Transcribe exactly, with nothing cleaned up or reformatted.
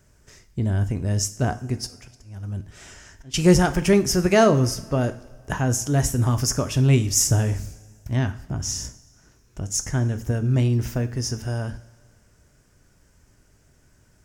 You know, I think there's that good sort of trusting element. And she goes out for drinks with the girls, but has less than half a scotch and leaves. So, yeah, that's that's kind of the main focus of her